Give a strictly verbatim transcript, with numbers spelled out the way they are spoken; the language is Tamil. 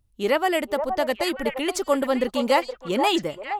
இரவல் எடுத்த புத்தகத்தை இப்படி கிழிச்சு கொண்டு வந்திருக்கீங்க, என்ன இது?